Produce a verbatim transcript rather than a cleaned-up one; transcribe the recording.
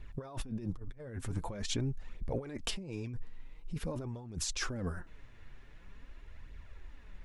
Ralph had been prepared for the question, but when it came, he felt a moment's tremor.